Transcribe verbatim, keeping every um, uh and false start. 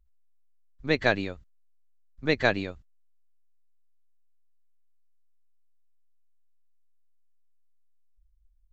Becario. Becario.